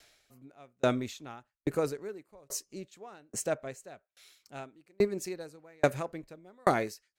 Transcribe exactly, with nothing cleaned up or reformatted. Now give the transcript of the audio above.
of the Mishnah, because it really quotes each one step by step. Um, you can even see it as a way of helping to memorize